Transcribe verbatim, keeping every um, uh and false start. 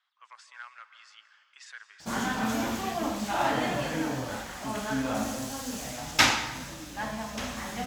Vlastně nám nabízí i servis.